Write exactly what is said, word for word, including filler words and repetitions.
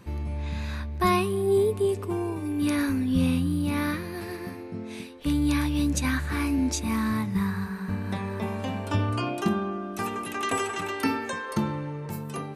白衣的姑娘远呀远呀远嫁汉家啦。